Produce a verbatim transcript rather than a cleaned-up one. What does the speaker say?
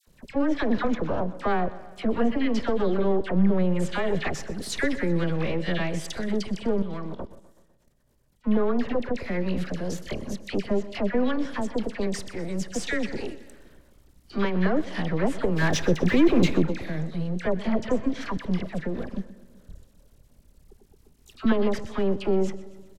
It wasn't uncomfortable, but it wasn't until the little annoying side effects of the surgery went away that I started to feel normal. No one could have prepared me for those things because everyone has a different experience with surgery. My mouth had a wrestling match with the breathing tube apparently, but that doesn't happen to everyone. My next point is,